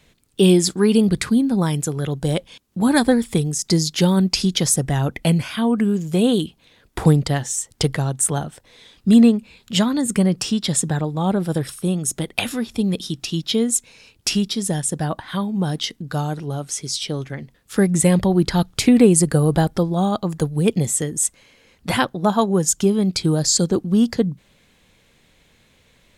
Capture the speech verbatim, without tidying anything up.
is reading between the lines a little bit. What other things does John teach us about, and how do they point us to God's love? Meaning, John is going to teach us about a lot of other things, but everything that he teaches, teaches us about how much God loves his children. For example, we talked two days ago about the law of the witnesses. That law was given to us so that we could